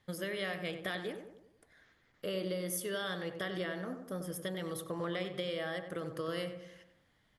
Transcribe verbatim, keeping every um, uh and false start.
de viaje a Italia. Él es ciudadano italiano, entonces tenemos como la idea de pronto de